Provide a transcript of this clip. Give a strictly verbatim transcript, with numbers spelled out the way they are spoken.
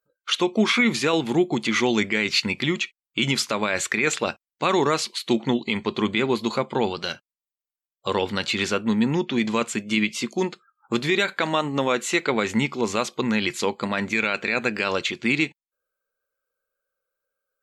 что Куши взял в руку тяжелый гаечный ключ и, не вставая с кресла, пару раз стукнул им по трубе воздухопровода. Ровно через одну минуту и двадцать девять секунд в дверях командного отсека возникло заспанное лицо командира отряда Гала четыре